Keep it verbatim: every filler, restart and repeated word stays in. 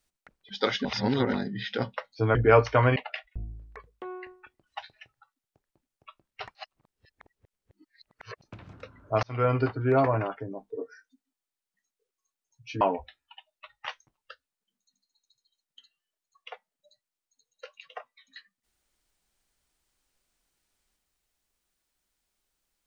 Jsi strašně samozřejmě, víš to. Jsem tak běhat z kameny. Já jsem dojem, teď to vydával nějaký matroš. Či málo.